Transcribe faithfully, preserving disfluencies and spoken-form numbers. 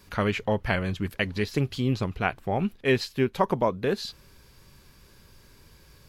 encourage all parents with existing teens on platform is to talk about this